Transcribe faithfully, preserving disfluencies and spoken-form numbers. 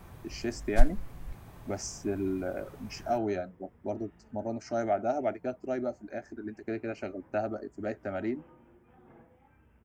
الشيست يعني، بس مش قوي يعني، برضه بتتمرنوا شويه بعدها، بعد كده تراي بقى في الاخر اللي انت كده كده شغلتها بقى في باقي التمارين.